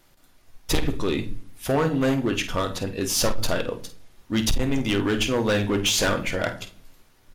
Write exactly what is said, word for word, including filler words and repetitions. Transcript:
Typically, foreign language content is subtitled, retaining the original language soundtrack.